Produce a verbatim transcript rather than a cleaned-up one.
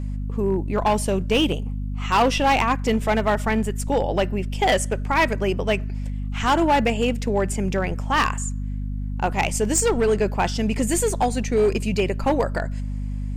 who you're also dating. How should I act in front of our friends at school? Like, we've kissed, but privately, but like, how do I behave towards him during class? Okay, so this is a really good question because this is also true if you date a coworker.